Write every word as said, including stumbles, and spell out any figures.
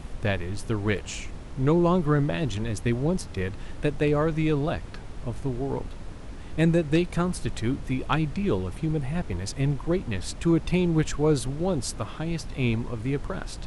that is, the rich, no longer imagine, as they once did, that they are the elect of the world, and that they constitute the ideal of human happiness and greatness, to attain which was once the highest aim of the oppressed.